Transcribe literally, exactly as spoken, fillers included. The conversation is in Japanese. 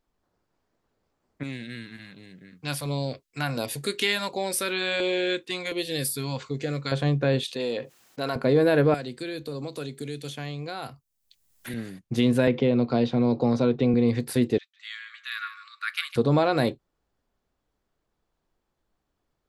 うんうんうんうんうん。だからその、なんだ、副系のコンサルティングビジネスを副系の会社に対して、だなんか言うなれば、リクルート、元リクルート社員がうん。人材系の会社のコンサルティングについてるっていうだけにとどまらない